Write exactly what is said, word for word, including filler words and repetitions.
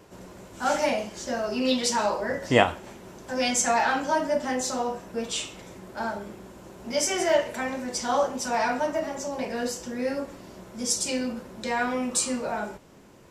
Okay, so you mean just how it works? Yeah. Okay, so I unplugged the pencil, which, um, this is a kind of a tilt, and so I unplug the pencil and it goes through this tube down to, um,